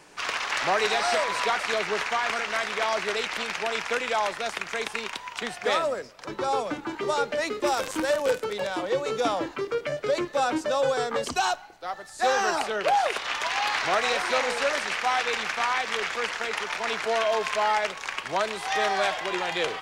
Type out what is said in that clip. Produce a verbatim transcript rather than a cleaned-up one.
Marty, that trip to Scottsdale is worth five hundred ninety dollars. You're at eighteen, twenty, thirty dollars less than Tracy. Two spins. We're going. We're going. Come on, big bucks. Stay with me now. Here we go. Big bucks, no whammy. Stop. Stop at silver yeah. service. Woo. Marty, that silver service is five eighty-five. You're in first place with twenty-four oh five. One spin left. What do you want to do?